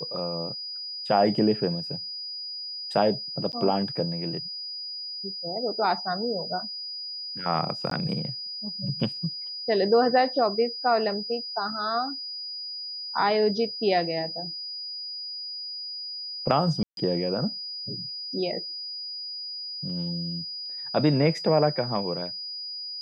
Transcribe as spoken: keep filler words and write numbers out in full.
अ, चाय के लिए फेमस है। चाय मतलब हाँ, प्लांट करने के लिए। ठीक है, वो तो आसानी होगा। हाँ, आसानी है। हम्म। चलो, दो हज़ार चौबीस का ओलंपिक कहाँ आयोजित किया गया था? फ्रांस में किया गया था ना। यस। हम्म। अभी नेक्स्ट वाला कहाँ हो रहा है?